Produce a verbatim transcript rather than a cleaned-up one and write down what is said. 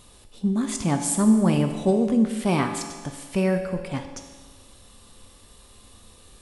He must have some way of holding fast the fair coquette.